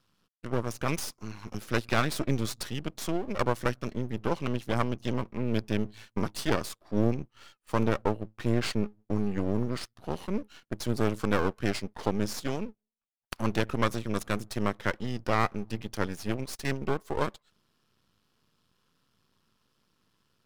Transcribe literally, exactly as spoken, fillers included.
über was ganz, äh, vielleicht gar nicht so industriebezogen, aber vielleicht dann irgendwie doch, nämlich wir haben mit jemandem, mit dem Matthias Kuhn von der Europäischen Union gesprochen, beziehungsweise von der Europäischen Kommission. Und der kümmert sich um das ganze Thema K I, Daten, Digitalisierungsthemen dort vor Ort.